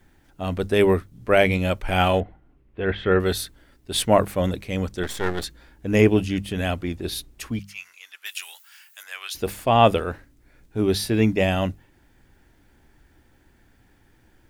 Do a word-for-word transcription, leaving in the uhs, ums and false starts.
uh, but they were bragging up how their service, the smartphone that came with their service, enabled you to now be this tweeting individual. And there was the father who was sitting down